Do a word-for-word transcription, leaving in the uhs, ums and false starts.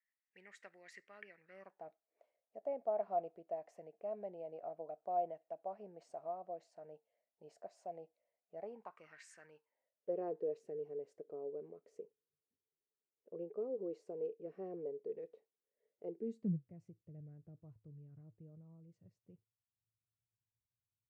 Minusta vuosi paljon verta, ja tein parhaani pitääkseni kämmenieni avulla painetta pahimmissa haavoissani, niskassani ja rintakehässäni, perääntyessäni hänestä kauemmaksi. Olin kauhuissani ja hämmentynyt. En pystynyt käsittelemään tapahtumia rationaalisesti.